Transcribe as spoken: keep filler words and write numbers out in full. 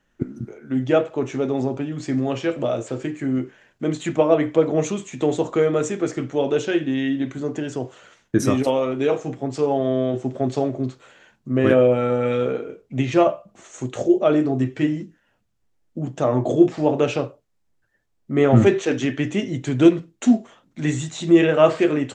Le gap, quand tu vas dans un pays où c'est moins cher, bah ça fait que même si tu pars avec pas grand-chose, tu t'en sors quand même assez parce que le pouvoir d'achat, il est, il est plus intéressant. C'est Mais ça. genre, euh, d'ailleurs, faut prendre ça en, faut prendre ça en compte. Mais Oui. euh, déjà, faut trop aller dans des pays où tu as un gros pouvoir d'achat. Mais en Hmm. fait, ChatGPT, il te donne tous les itinéraires à faire, les